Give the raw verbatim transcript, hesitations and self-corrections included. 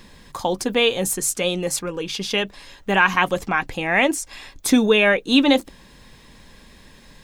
cultivate and sustain this relationship that I have with my parents, to where even if